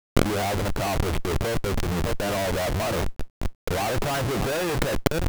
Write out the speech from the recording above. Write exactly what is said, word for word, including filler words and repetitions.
you haven't accomplished your purpose and you spent all that money. A lot of times with failure techniques,